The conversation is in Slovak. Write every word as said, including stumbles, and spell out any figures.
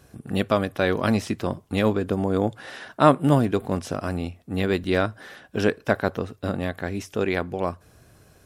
nepamätajú, ani si to neuvedomujú a mnohí dokonca ani nevedia, že takáto nejaká história bola.